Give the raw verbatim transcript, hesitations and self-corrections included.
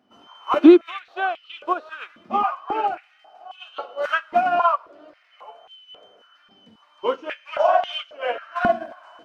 Keep pushing, keep pushing. Push, push. Let's go. Push it, push it, push it.